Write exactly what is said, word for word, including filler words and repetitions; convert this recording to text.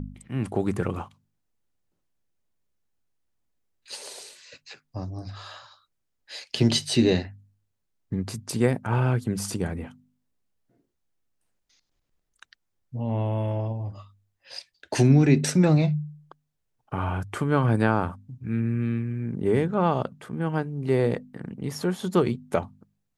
음, 고기 들어가. 아, 김치찌개. 김치찌개? 아, 김치찌개 아니야. 어, 국물이 투명해? 아, 투명하냐? 음, 얘가 투명한 게 있을 수도 있다.